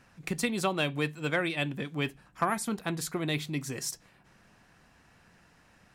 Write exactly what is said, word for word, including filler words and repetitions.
continues on there with the very end of it with harassment and discrimination exist.